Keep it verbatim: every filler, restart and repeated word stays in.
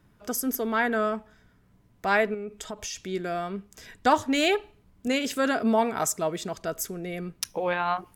Das sind so meine beiden Top-Spiele. Doch, nee, nee, ich würde Among Us, glaube ich, noch dazu nehmen. Oh ja.